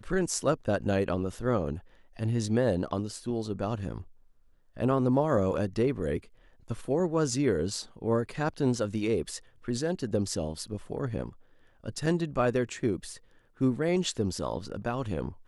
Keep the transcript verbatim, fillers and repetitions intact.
The prince slept that night on the throne, and his men on the stools about him. And on the morrow at daybreak, the four wazirs, or captains of the apes, presented themselves before him, attended by their troops, who ranged themselves about him